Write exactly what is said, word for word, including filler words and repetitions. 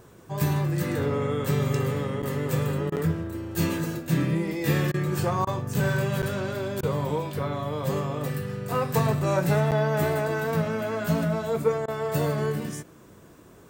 all the earth. Be exalted, O God, above the heavens.